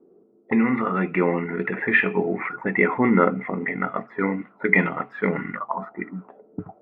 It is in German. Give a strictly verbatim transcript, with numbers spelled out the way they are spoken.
In unserer Region wird der Fischerberuf seit Jahrhunderten von Generation zu Generation ausgeübt.